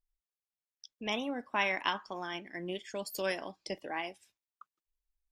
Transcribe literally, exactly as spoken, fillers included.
Many require alkaline or neutral soil to thrive.